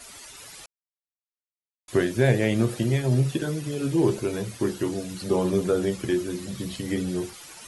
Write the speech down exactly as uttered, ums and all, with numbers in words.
Pois é, e aí no fim é um tirando dinheiro do outro, né? Porque os donos das empresas de tigrinho